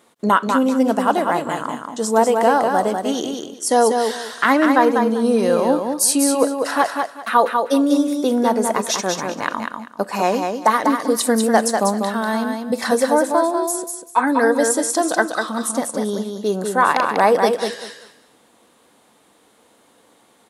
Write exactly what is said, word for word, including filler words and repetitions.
not do anything about it right now. Just let it go. Let it be. So I'm inviting you to cut out anything that is extra right now. Okay? That includes for me, that's phone time. Because of our phones, our nervous systems are constantly being fried, right? Like,